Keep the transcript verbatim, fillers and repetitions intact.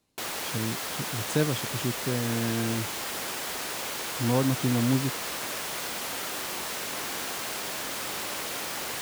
בצבע שפשוט מאוד מתאים למוזיקה.